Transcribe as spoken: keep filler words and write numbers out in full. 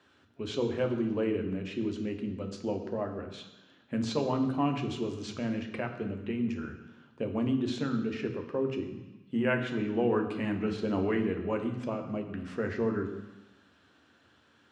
was so heavily laden that she was making but slow progress, and so unconscious was the Spanish captain of danger that when he discerned a ship approaching, he actually lowered canvas and awaited what he thought might be fresh orders.